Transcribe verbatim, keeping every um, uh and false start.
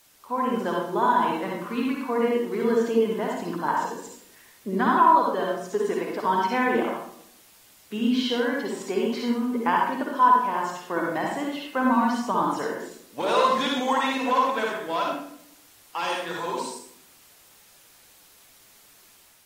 Recordings of live and pre-recorded real estate investing classes, not all of them specific to Ontario. Be sure to stay tuned after the podcast for a message from our sponsors. Well, good morning and welcome everyone. I am your host,